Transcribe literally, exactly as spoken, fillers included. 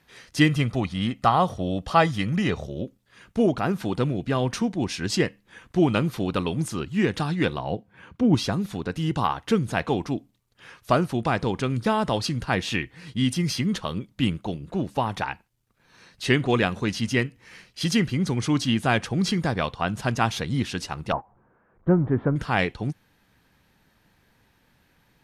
坚定不移打虎拍赢猎狐，不敢腐的目标初步实现，不能腐的笼子越扎越牢，不想腐的堤坝正在构筑。反腐败斗争压倒性态势已经形成并巩固发展。全国两会期间，习近平总书记在重庆代表团参加审议时强调，政治生态同